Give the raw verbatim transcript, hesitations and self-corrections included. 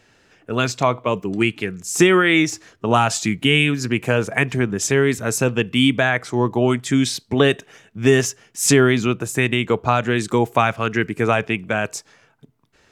And let's talk about the weekend series, the last two games, because entering the series, I said the D-backs were going to split this series with the San Diego Padres, go five hundred, because I think that's